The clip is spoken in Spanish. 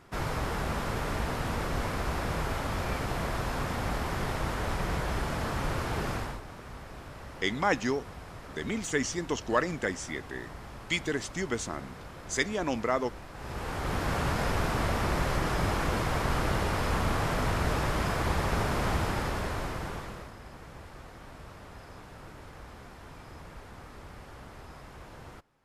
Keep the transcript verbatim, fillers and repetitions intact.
En mayo de mil seiscientos cuarenta y siete, Peter Stuyvesant sería nombrado